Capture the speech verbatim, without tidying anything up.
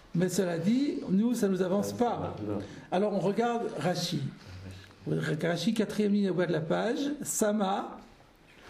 Mais cela dit, nous, ça ne nous avance pas. Alors on regarde Rashi. Rashi, quatrième ligne au bas de la page. Sama,